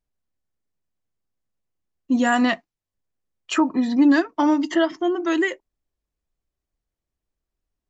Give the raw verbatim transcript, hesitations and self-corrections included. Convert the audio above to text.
Yani çok üzgünüm ama bir taraftan da böyle